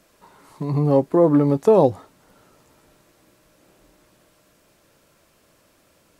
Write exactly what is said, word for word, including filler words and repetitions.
No problem at all.